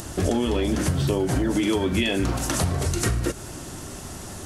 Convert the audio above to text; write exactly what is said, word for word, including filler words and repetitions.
oiling, so here we go again.